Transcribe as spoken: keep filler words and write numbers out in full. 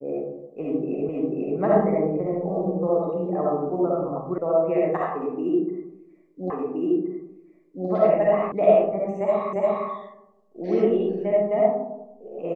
آه، ال- ال- المخزن اللي كانت امي بتقعد فيه او الاوضه المهجوره تقعد فيها تحت البيت البيت وفتح لقى كتاب سحر سحر، والكتاب ده